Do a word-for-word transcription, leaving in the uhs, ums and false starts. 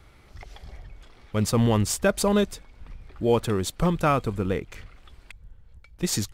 When someone steps on it, water is pumped out of the lake. This is